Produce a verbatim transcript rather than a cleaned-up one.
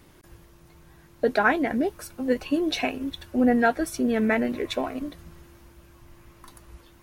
The dynamics of the team changed when another senior manager joined.